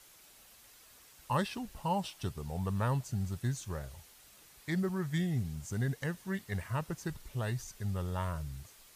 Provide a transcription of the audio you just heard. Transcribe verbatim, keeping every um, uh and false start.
I shall pasture them on the mountains of Israel, in the ravines and in every inhabited place in the land.